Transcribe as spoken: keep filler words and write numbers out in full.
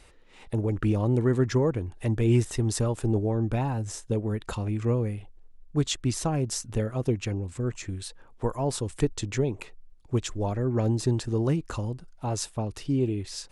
and went beyond the river Jordan, and bathed himself in the warm baths that were at Callirrhoe, which, besides their other general virtues, were also fit to drink, which water runs into the lake called Asphaltiris,